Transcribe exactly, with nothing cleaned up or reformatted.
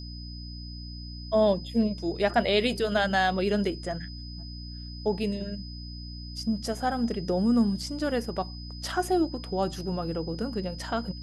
어, 중부. 약간 애리조나나 뭐 이런 데 있잖아. 거기는 진짜 사람들이 너무너무 친절해서 막 차 세우고 도와주고 막 이러거든. 그냥 차 그냥